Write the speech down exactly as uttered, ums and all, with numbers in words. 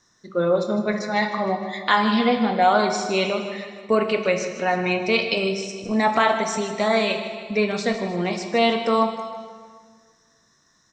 Psicólogos son personas como ángeles mandados del cielo, porque pues realmente es una partecita de, de no sé, como un experto